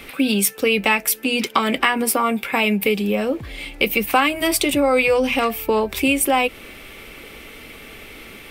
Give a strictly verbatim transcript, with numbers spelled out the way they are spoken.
Increase playback speed on Amazon Prime Video. If you find this tutorial helpful, please like